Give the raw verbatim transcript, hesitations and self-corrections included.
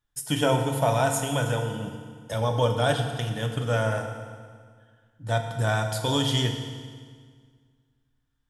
Se tu já ouviu falar, assim, mas é um, é uma abordagem que tem dentro da, da, da psicologia.